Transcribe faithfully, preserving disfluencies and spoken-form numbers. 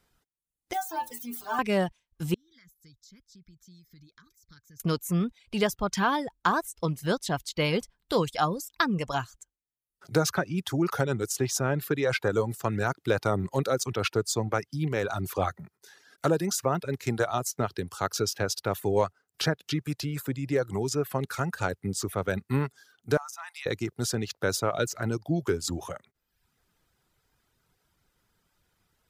Deshalb ist die Frage, wie lässt sich ChatGPT für die Arztpraxis nutzen, die das Portal Arzt und Wirtschaft stellt, durchaus angebracht. Das K I-Tool könne nützlich sein für die Erstellung von Merkblättern und als Unterstützung bei E-Mail-Anfragen. Allerdings warnt ein Kinderarzt nach dem Praxistest davor, ChatGPT für die Diagnose von Krankheiten zu verwenden, da seien die Ergebnisse nicht besser als eine Google-Suche.